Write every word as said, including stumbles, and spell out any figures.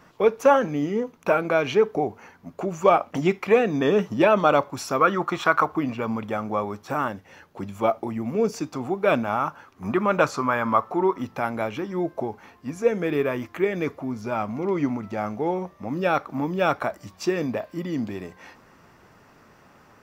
Otani tangaje ko kuva Ukraine yamara kusaba yuko ishaka kwinjira mu muryango wa Otani, kuva uyu munsi tuvugana ndimo ndasoma aya makuru itangaje yuko izemerera Ukraine kuza muri uyu muryango mu myaka mu myaka icyenda iri imbere.